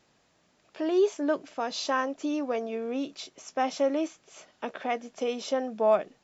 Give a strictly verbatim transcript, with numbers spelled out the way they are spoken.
please look for Shante when you reach Specialists Accreditation Board